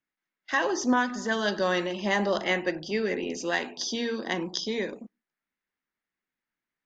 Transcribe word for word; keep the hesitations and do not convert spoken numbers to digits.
How is Mockzilla going to handle ambiguities like Q and Q?